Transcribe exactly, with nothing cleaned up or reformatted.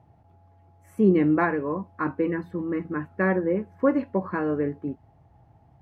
Sin embargo, apenas un mes más tarde fue despojado del título.